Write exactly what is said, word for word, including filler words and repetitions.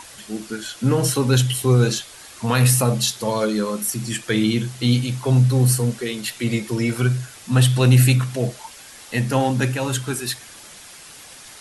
absolutas. Não sou das pessoas que mais sabe de história ou de sítios para ir e, e como tu, sou um bocadinho de espírito livre, mas planifico pouco. Então, daquelas coisas que